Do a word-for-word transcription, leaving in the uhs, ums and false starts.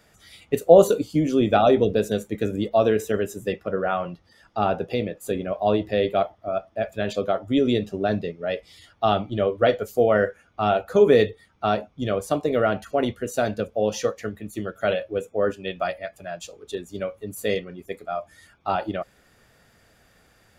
It's also a hugely valuable business because of the other services they put around uh, the payment. So, you know, Alipay got, uh, Financial got really into lending, right? Um, you know, right before uh, COVID, uh, you know, something around twenty percent of all short-term consumer credit was originated by Ant Financial, which is, you know, insane when you think about, uh, you know,